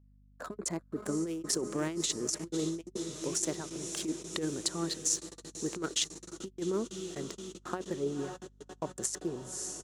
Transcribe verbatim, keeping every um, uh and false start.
Contact with the leaves or branches will in many people set up acute dermatitis with much edema and hyperemia of the skin.